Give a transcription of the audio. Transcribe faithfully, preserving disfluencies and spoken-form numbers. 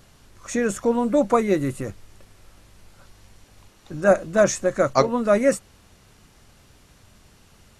Через Кулунду поедете. Да, дальше-то как? А... Кулунда есть?